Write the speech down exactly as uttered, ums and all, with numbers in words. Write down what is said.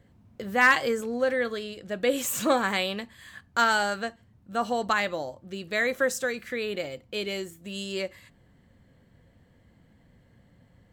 that is literally the baseline of the whole Bible. The very first story created. It is the